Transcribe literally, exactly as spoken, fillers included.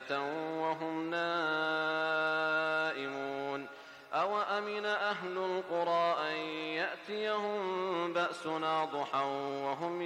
وهم نائمون أوأمن أهل القرى أن يأتيهم بأسنا ضحى وهم